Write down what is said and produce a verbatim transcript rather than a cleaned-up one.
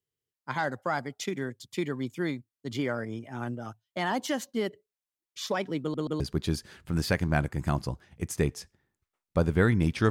I hired a private tutor to tutor me through the G R E. And, uh, and I just did slightly below. Which is from the Second Vatican Council. It states, by the very nature of